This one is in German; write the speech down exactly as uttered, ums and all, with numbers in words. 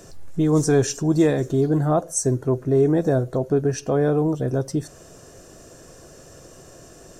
Wie unsere Studie ergeben hat, sind Probleme der Doppelbesteuerung relativ